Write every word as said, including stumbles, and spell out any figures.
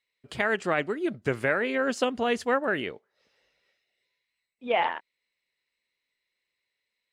carriage ride. Were you in Bavaria or someplace? Where were you? Yeah.